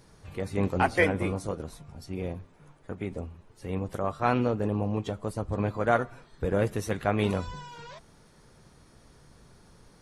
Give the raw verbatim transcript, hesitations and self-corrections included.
que ha sido incondicional Atenti. con nosotros. Así que, repito, seguimos trabajando, tenemos muchas cosas por mejorar, pero este es el camino.